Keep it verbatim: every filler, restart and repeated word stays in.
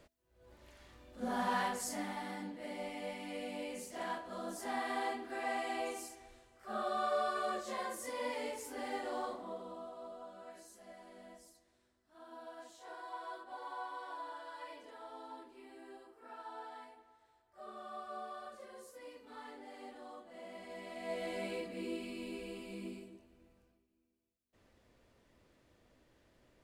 Blacks and bays, dapples and grays, coach and six little horses. Hush-a-bye, don't you cry, go to sleep, my little baby.